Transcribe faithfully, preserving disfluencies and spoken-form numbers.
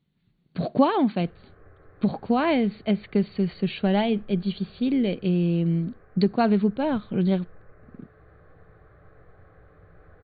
pourquoi en fait? Pourquoi est-ce, est-ce que ce, ce choix-là est, est difficile et de quoi avez-vous peur? Je veux dire,